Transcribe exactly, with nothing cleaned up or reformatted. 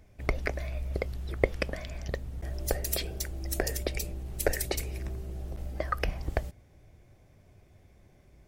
Big mad, you big mad. Bougie, bougie, bougie. No cap.